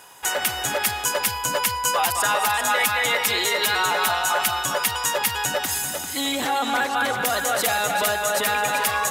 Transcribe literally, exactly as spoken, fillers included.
बच्चा बच्चा